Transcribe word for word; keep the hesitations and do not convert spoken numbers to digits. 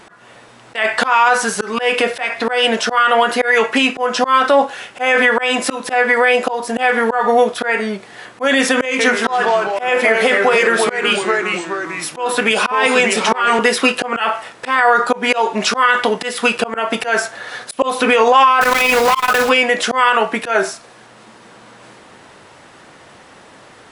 that causes the lake effect rain in Toronto, Ontario. People in Toronto, have your rain suits, have your raincoats, and have your rubber boots ready. When it's a major flood, have your hip waders ready. It's supposed to be high winds in Toronto this week coming up. Power could be out in Toronto this week coming up because it's supposed to be a lot of rain, a lot of wind in Toronto because